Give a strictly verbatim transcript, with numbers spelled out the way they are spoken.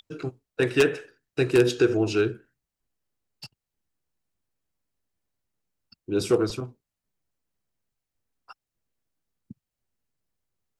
T'inquiète, t'inquiète, je t'ai vengé. Bien sûr, bien sûr.